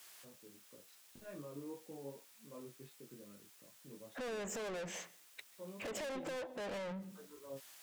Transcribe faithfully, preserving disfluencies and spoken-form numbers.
なんていうんですか、ちっちゃい丸をこう丸くしていくじゃないですか、伸ばして。そうです、そうです。そのちゃんと、うん。